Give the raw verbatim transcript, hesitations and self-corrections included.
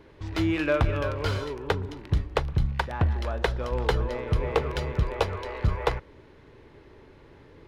Feel the glow that was stolen.